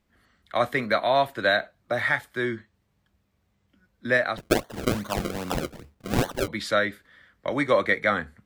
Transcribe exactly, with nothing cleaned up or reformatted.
I think that after that, they have to let us be safe. But we got to get going.